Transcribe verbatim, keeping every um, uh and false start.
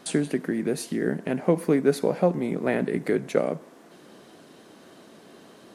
master's degree this year, and hopefully this will help me land a good job.